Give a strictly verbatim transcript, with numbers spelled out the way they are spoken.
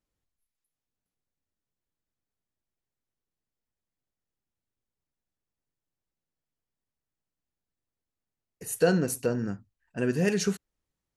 استنى استنى، انا بيتهيألي شفت